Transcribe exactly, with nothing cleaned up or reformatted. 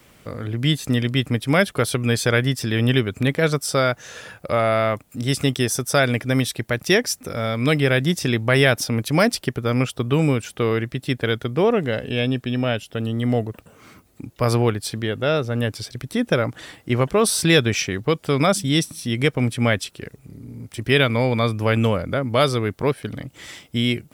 любить, не любить математику, особенно если родители ее не любят. Мне кажется, есть некий социально-экономический подтекст. Многие родители боятся математики, потому что думают, что репетитор — это дорого, и они понимают, что они не могут позволить себе, да, занятия с репетитором. И вопрос следующий. Вот у нас есть ЕГЭ по математике. Теперь оно у нас двойное, да, базовый, профильный. И